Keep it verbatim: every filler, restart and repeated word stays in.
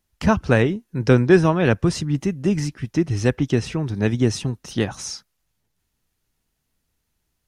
CarPlay donne désormais la possibilité d'exécuter des applications de navigation tierces.